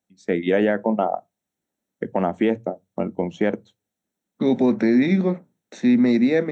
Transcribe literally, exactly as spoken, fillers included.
y seguía ya con la, con la fiesta, con el concierto. Como te digo, si me iría,